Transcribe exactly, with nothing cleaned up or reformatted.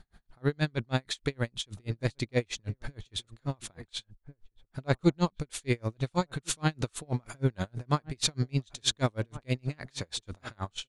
I remembered my experience of the investigation and purchase of Carfax, and I could not but feel that if I could find the former owner, there might be some means discovered of gaining access to the house.